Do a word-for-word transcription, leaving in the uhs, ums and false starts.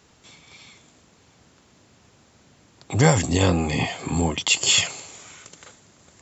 говняные мультики